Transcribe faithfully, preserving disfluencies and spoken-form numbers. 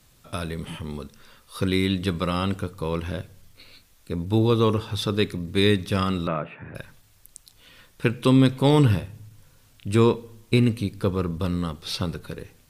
आल मुहम्मद। खलील जबरान का कौल है कि बुग़्ज़ और हसद एक बेजान लाश है, फिर तुम में कौन है जो इनकी कब्र बनना पसंद करे।